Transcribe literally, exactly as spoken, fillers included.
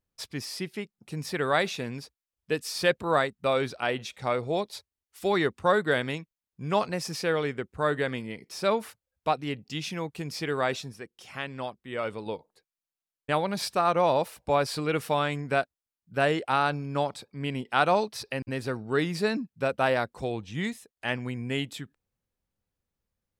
specific considerations that separate those age cohorts for your programming, not necessarily the programming itself, but the additional considerations that cannot be overlooked. Now, I want to start off by solidifying that they are not mini adults, and there's a reason that they are called youth, and we need to